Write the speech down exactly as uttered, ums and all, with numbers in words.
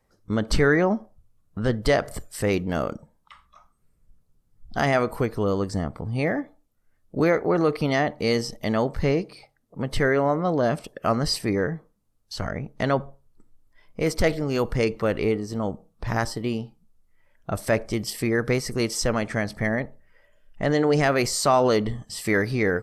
Material, the depth fade node. I have a quick little example here. What we're looking at is an opaque material on the left, on the sphere. Sorry, an op it is technically opaque, but it is an opacity affected sphere. Basically, it's semi-transparent. And then we have a solid sphere here.